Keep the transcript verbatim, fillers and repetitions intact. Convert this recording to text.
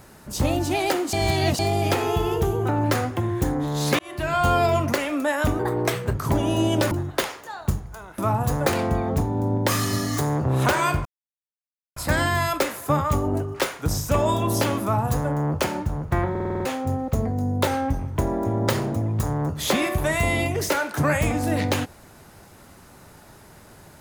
Changing, changing. She don't remember the queen of fire. Hard time before the soul survivor. She thinks I'm crazy.